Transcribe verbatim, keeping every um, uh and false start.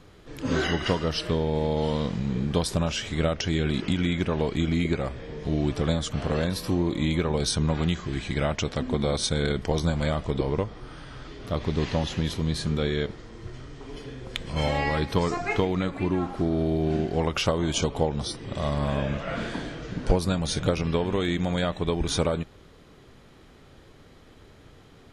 Zbog toga što dosta naših igrača je li, ili igralo ili igra u italijanskom prvenstvu i igralo je sa mnogo njihovih igrača, tako da se poznajemo jako dobro. Tako da u tom smislu mislim da je ovaj, to, to u neku ruku olakšavajuća okolnost. A, poznajemo se, kažem, dobro i imamo jako dobru saradnju.